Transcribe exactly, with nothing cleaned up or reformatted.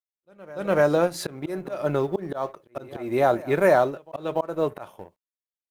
La novel·la s'ambienta en algun lloc entre ideal i real a la vora del Tajo.